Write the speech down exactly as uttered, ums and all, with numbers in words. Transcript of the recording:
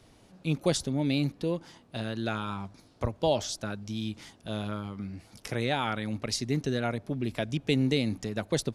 In questo momento eh, la proposta di eh, creare un Presidente della Repubblica dipendente da questo